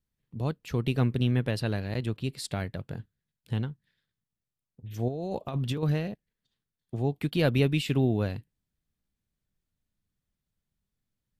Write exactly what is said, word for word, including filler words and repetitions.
बहुत छोटी कंपनी में पैसा लगाया है जो कि एक स्टार्टअप है है ना। वो अब जो है, वो क्योंकि अभी अभी शुरू हुआ है।